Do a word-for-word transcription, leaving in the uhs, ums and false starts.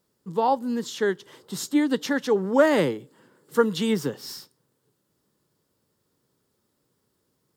involved in this church to steer the church away from Jesus.